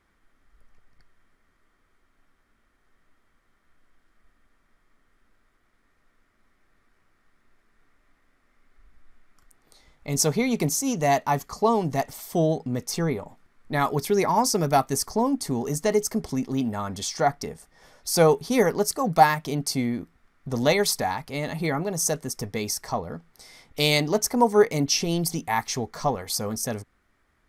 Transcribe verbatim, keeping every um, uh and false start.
And so here you can see that I've cloned that full material. Now, what's really awesome about this clone tool is that it's completely non-destructive. So here, let's go back into the layer stack, and here I'm going to set this to base color, and let's come over and change the actual color. So instead of